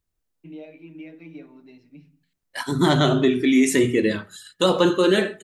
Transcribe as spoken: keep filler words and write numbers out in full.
India India का ही है वो देश भी। हाँ बिल्कुल ये सही कह रहे हैं आप। तो अपन को ना